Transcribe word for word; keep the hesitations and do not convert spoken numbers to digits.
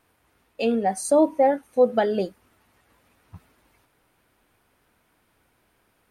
En la Southern Football League.